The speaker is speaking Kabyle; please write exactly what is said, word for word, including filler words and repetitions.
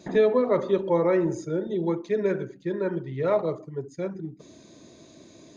Tawa ɣef yiqerra-nsen iwakken ad fken amedya ɣef tmettant n